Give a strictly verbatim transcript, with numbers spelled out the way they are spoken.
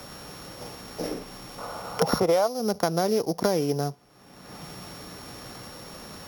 сериалы на канале украина